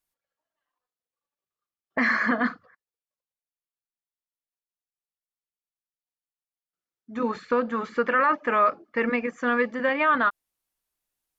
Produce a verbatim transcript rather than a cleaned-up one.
Giusto, giusto. Tra l'altro, per me che sono vegetariana,